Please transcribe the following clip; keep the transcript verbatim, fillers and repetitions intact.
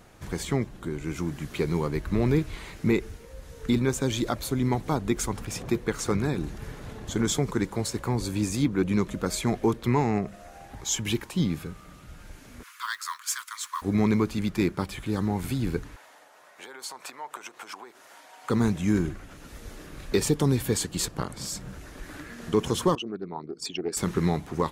l'impression que je joue du piano avec mon nez, mais il ne s'agit absolument pas d'excentricité personnelle. Ce ne sont que les conséquences visibles d'une occupation hautement subjective. Par exemple, certains soirs où mon émotivité est particulièrement vive, j'ai le sentiment que je peux jouer comme un dieu. Et c'est en effet ce qui se passe. D'autres soirs, je me demande si je vais simplement pouvoir